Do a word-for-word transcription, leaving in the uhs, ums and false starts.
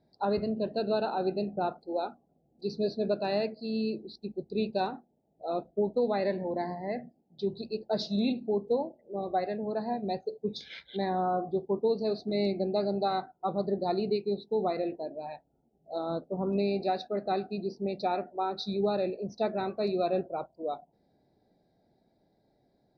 आवेदनकर्ता द्वारा आवेदन प्राप्त हुआ, जिसमें उसने बताया कि उसकी पुत्री का फ़ोटो वायरल हो रहा है, जो कि एक अश्लील फ़ोटो वायरल हो रहा है। मैं से कुछ मैं जो फ़ोटोज़ है उसमें गंदा गंदा अभद्र गाली दे के उसको वायरल कर रहा है। तो हमने जांच पड़ताल की, जिसमें चार पाँच यूआरएल इंस्टाग्राम का यूआरएल प्राप्त हुआ।